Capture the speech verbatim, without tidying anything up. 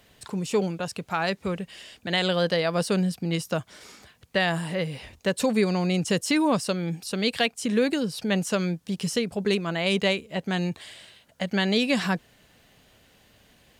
kommission, der skal pege på det. Men allerede da jeg var sundhedsminister, der, øh, der tog vi jo nogle initiativer, som, som ikke rigtig lykkedes, men som vi kan se problemerne af i dag, at man, at man ikke har